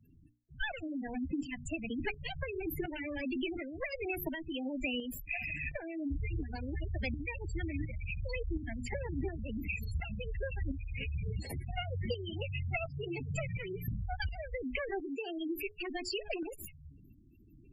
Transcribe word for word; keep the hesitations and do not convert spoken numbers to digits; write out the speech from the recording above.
I don't know I'm in captivity, but every once in a while I begin to reminisce about the old days. I am dreaming of a life of adventure, leaping from tall buildings, stepping cliffs, smoking, fishing, and fishing. What are the good old days? How about you, Ines?